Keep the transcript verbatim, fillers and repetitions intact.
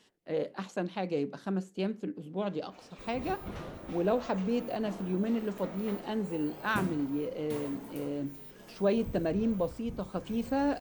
آه، احسن حاجه يبقى خمس ايام في الاسبوع، دي اقصى حاجه. ولو حبيت انا في اليومين اللي فاضلين انزل اعمل آه، آه، شويه تمارين بسيطه خفيفه